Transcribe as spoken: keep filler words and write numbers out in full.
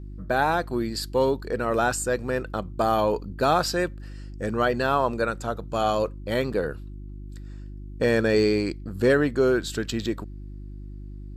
Back, we spoke in our last segment about gossip, and right now I'm going to talk about anger and a very good strategic